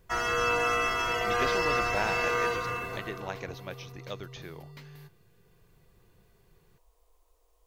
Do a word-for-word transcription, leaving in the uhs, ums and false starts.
I mean, this one wasn't bad. It just I didn't like it as much as the other two.